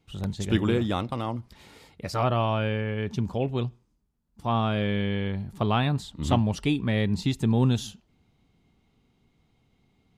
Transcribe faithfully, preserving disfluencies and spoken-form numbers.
Spekulerer I andre navne? Ja, så er der øh, Jim Caldwell fra, øh, fra Lions, mm-hmm. som måske med den sidste måneds